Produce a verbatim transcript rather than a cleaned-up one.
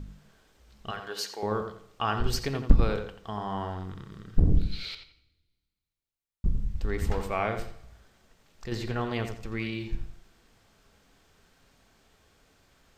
underscore. I'm just gonna put um three four five because you can only have three